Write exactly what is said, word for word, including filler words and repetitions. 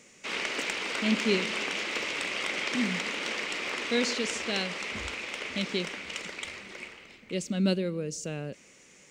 Thank you. First, just, uh, thank you. Yes, my mother was uh,